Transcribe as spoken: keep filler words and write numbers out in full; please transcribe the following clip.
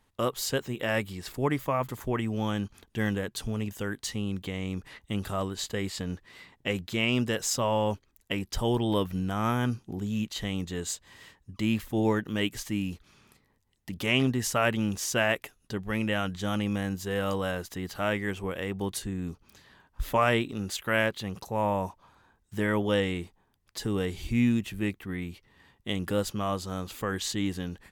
upset the Aggies forty-five to forty-one during that twenty thirteen game in College Station, a game that saw a total of nine lead changes. Dee Ford makes the the game-deciding sack to bring down Johnny Manziel as the Tigers were able to fight and scratch and claw their way to a huge victory in Gus Malzahn's first season,